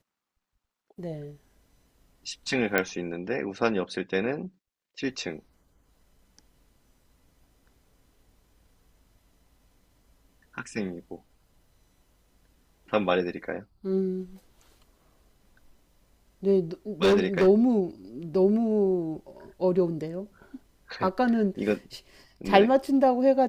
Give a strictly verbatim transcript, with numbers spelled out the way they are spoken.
네. 십 층을 갈 수 있는데 우산이 없을 때는 칠 층. 학생이고. 답 말해드릴까요? 음, 네, 너, 너- 말해드릴까요? 너무, 너무 어려운데요? 아까는 이건, 잘 네. 맞춘다고 해가